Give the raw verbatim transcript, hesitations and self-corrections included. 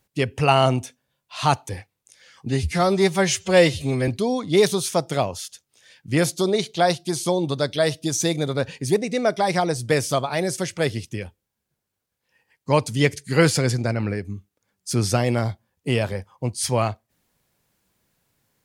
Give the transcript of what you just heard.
geplant hatte. Und ich kann dir versprechen, wenn du Jesus vertraust, wirst du nicht gleich gesund oder gleich gesegnet oder es wird nicht immer gleich alles besser, aber eines verspreche ich dir. Gott wirkt Größeres in deinem Leben zu seiner Ehre und zwar